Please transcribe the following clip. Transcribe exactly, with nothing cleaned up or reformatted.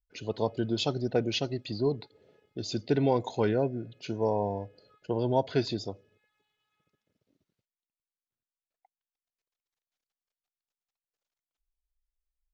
Tu vas te rappeler de chaque détail de chaque épisode. Et c'est tellement incroyable, tu vas, tu vas vraiment apprécier ça.